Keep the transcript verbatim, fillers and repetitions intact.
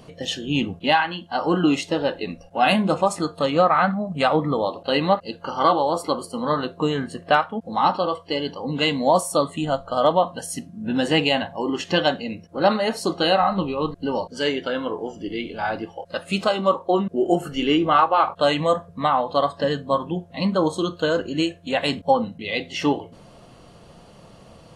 تشغيله، يعني اقول له يشتغل امتى، وعند فصل التيار عنه يعود لوضعه. تايمر الكهرباء واصله باستمرار للكويلز بتاعته، ومعاه طرف ثالث اقوم جاي موصل فيها الكهرباء بس بمزاجي انا، اقول له اشتغل امتى، ولما يفصل تيار عنه بيعود لوضعه زي تايمر اوف ديلي العادي خالص. طب في تايمر اون واوف ديلي مع بعض، تايمر معه طرف ثالث برضه عند وصول التيار اليه يعد اون، بيعد شغل.